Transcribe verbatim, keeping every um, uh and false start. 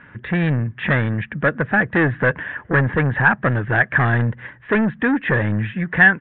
routine changed. But the fact is that when things happen of that kind, things do change. You can't